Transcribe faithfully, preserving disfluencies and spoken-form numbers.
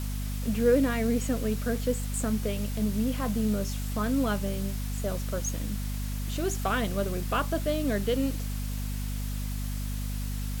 Drew and I recently purchased something, and we had the most fun-loving salesperson. She was fine whether we bought the thing or didn't.